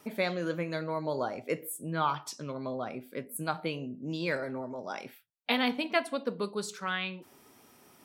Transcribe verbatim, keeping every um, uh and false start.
family living their normal life. It's not a normal life. It's nothing near a normal life. And I think that's what the book was trying